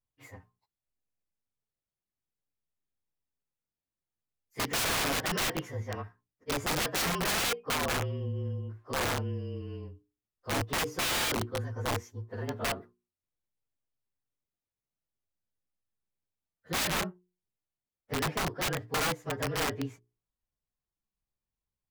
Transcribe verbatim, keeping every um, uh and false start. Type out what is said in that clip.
Exacto. Se trata de matarme la pizza, se llama. Es el matambre con, con, con queso y cosas, cosas así. Tendré que probarlo. Claro, tendrás que buscar después matambre la pizza.